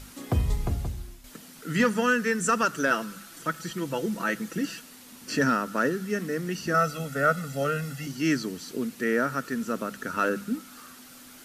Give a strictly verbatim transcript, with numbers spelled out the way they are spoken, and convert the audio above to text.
Wir wollen den Sabbat lernen. Fragt sich nur, warum eigentlich? Tja, weil wir nämlich ja so werden wollen wie Jesus. Und der hat den Sabbat gehalten